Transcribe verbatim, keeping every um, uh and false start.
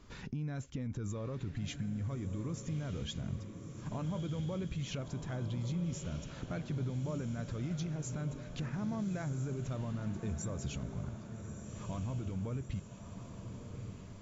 این است که انتظارات و پیشبینی‌های درستی نداشتند. آنها به دنبال پیشرفت تدریجی نیستند، بلکه به دنبال نتایجی هستند که همان لحظه بتوانند احساسشان کنند. آنها به دنبال پی